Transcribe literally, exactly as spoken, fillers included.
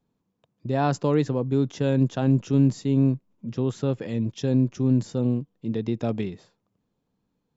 there are stories about Bill Chen Chan Chun Sing Joseph and Chen Sucheng in the database